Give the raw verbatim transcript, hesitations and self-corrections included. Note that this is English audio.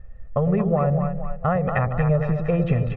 Only one. I'm acting as his agent.